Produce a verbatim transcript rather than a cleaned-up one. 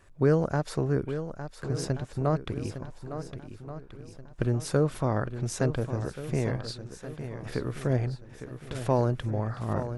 Will absolute, will absolute consenteth not to evil, but in so far consenteth as it fears, if it refrain, to fall into more harm.